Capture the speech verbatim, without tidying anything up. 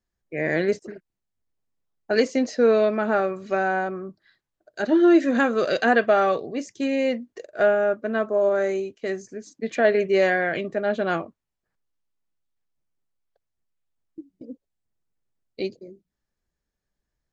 Yeah, I listen. I listen to um, I have um I don't know if you have uh, heard about Wizkid, uh, Burna Boy, because literally they're international. Thank you.